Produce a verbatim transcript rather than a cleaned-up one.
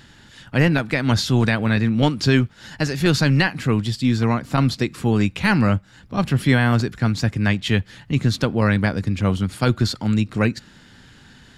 I'd end up getting my sword out when I didn't want to, as it feels so natural just to use the right thumbstick for the camera, but after a few hours it becomes second nature and you can stop worrying about the controls and focus on the great